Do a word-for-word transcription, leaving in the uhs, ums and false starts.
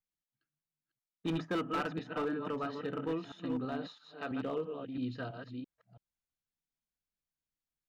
Dins del parc es poden trobar cérvols, senglars, cabirol i isards.